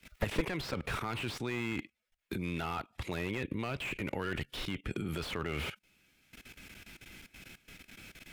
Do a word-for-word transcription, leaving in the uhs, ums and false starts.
I think I'm subconsciously not playing it much in order to keep the sort of